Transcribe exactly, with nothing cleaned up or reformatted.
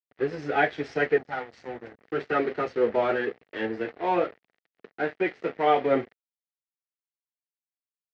This is actually second time we sold it. First time the customer bought it, and he's like, oh, I fixed the problem.